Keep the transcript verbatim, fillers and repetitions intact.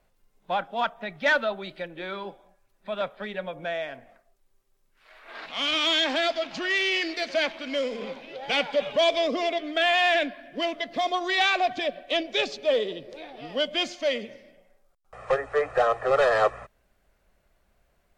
but what together we can do for the freedom of man. I have a dream this afternoon that the brotherhood of man will become a reality in this day with this faith. forty feet down, two and a half.